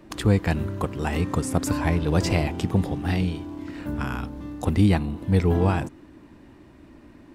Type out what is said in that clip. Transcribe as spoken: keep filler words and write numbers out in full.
ช่วยกันกดไลค์กด ซับสไครบ์ หรือว่าแชร์คลิปของผมให้คนที่ยังไม่รู้ว่า